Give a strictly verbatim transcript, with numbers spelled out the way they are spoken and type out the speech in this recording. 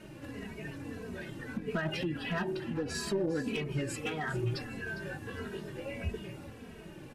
But he kept the sword in his hand.